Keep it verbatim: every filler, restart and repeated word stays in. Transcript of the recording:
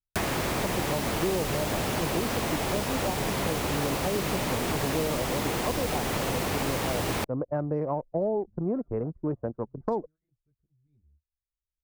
Something called zero normal will basically every occupant in the entire system is aware of every other occupant in the entire system, and they are all communicating to a central controller.